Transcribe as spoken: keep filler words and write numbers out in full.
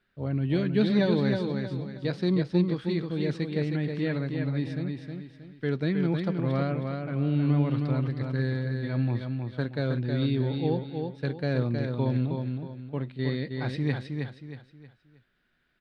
Bueno, yo, bueno, yo, yo sí hago yo sí eso. Hago eso. Ya sé mi punto fijo, ya sé que ahí no hay pierde, como dicen, pero también me gusta probar algún nuevo restaurante que esté, digamos, cerca de donde vivo o cerca de donde como, porque así de así de así de